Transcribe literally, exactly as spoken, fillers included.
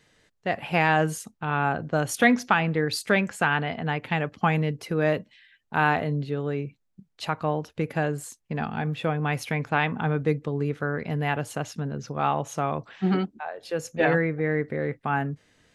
that has uh, the StrengthsFinder strengths on it. And I kind of pointed to it uh, and Julie chuckled because, you know, I'm showing my strength. I'm, I'm a big believer in that assessment as well. So mm-hmm. uh, it's just very, yeah. very, very fun.